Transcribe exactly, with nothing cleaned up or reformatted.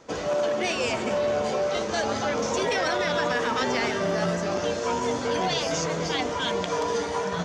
很累耶，今天我都没有办法好好加油，你知道为什么？因为是太胖了。